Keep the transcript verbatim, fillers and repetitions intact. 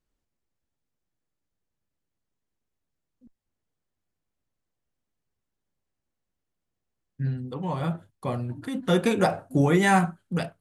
Ừ, đúng rồi á. Còn cái tới cái đoạn cuối nha, đoạn